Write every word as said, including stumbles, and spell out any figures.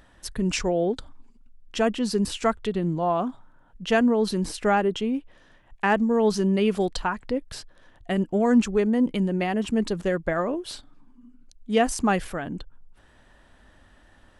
It's controlled. Judges instructed in law, generals in strategy, admirals in naval tactics, and orange women in the management of their barrows? Yes, my friend.